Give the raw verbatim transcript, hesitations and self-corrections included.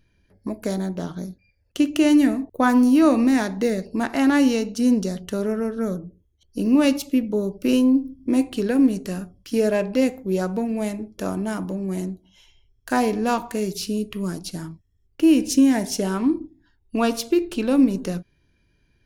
mukene doki ki kenyo kwany yo me adek ma en aye Jinja Tororo Road ingwec pi bor piny me kilomita pyera adek wi abongwen tono abongwen ka ilokke icingi tung acam ki icingi acam ngwec pi kilomita